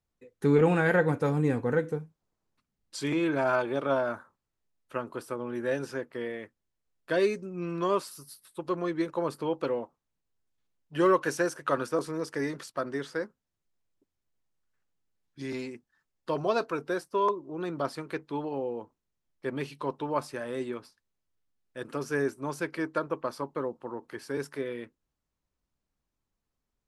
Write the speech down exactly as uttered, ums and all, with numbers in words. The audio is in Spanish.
Tuvieron una guerra con Estados Unidos, ¿correcto? Sí, la guerra franco-estadounidense que, que ahí no s- supe muy bien cómo estuvo, pero yo lo que sé es que cuando Estados Unidos quería expandirse y tomó de pretexto una invasión que tuvo, que México tuvo hacia ellos. Entonces, no sé qué tanto pasó, pero por lo que sé es que